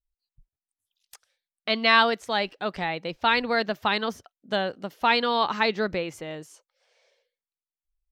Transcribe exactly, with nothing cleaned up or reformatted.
And now it's like, okay, they find where the final the the final Hydra base is.